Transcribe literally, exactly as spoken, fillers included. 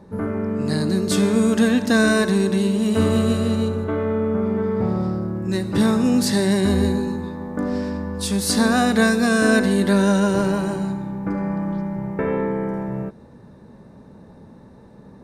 나는 주를 따르리 내 평생 주 사랑하리라.